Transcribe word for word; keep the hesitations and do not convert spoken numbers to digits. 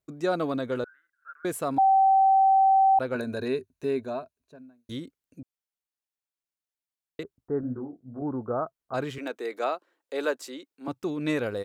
ಉದ್ಯಾನವನಗಳಲ್ಲಿ ಸರ್ವೇಸಾಮಾನ್ಯವಾಗಿ ಮರಗಳೆಂದರೆ ತೇಗ, ಚನ್ನಂಗಿ, ಚೆಂಡು, ಬೂರುಗ, ಅರಿಶಿಣ ತೇಗ, ಎಲಚಿ ಮತ್ತು ನೇರಳೆ.